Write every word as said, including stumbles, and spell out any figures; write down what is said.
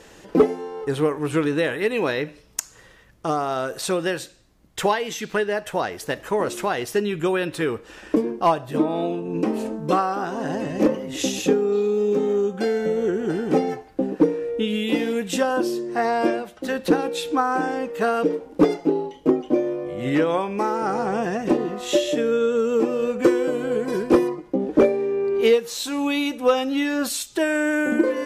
is what was really there. Anyway, uh, so there's twice, you play that twice, that chorus twice. Then you go into, oh, don't buy sugar, you just have to touch my cup. You're my sugar, it's sweet when you stir it.